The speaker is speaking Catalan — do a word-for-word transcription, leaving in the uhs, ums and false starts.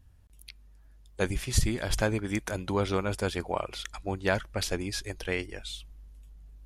L'edifici està dividit en dues zones desiguals, amb un llarg passadís entre elles.